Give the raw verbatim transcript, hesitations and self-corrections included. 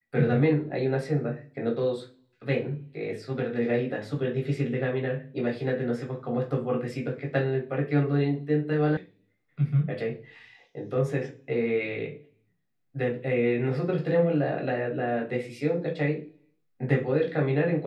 Pero también hay una senda que no todos ven, que es súper delgadita, súper difícil de caminar. Imagínate, no sé, pues como estos bordecitos que están en el parque donde uno intenta balancear, Ujú. ¿cachai? Entonces, eh, de- eh, nosotros tenemos la, la- la decisión, ¿cachai? De poder caminar en